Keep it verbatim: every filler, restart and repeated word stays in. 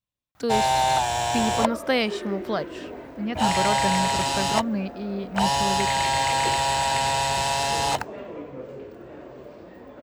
То есть ты не по-настоящему плачешь? Нет, наоборот, они просто огромные и нечеловеческие.